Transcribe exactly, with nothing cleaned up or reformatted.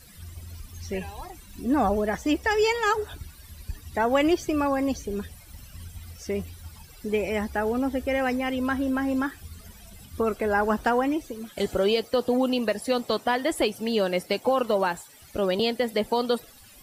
Sí. ¿Pero ahora? No, ahora sí está bien el agua. Está buenísima, buenísima. Sí. De, hasta uno se quiere bañar y más y más y más, porque el agua está buenísima. El proyecto tuvo una inversión total de seis millones de córdobas, provenientes de fondos